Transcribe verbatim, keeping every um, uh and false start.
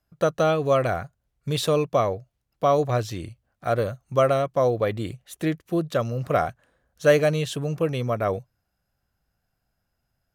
टाटा वाडा, मिसल पाव, पाव भाजी आरो वाडा पाव बायदि स्ट्रीट फुड जामुंफ्रा जायगानि सुबुंफोरनि मादाव